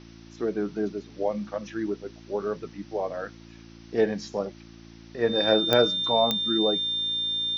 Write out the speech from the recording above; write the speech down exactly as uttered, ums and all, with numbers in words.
where there, there's this one country with a quarter of the people on Earth, and it's like, and it has has gone through like